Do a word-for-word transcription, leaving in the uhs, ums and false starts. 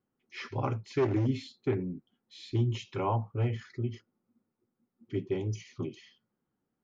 Schwarze Listen sind strafrechtlich bedenklich.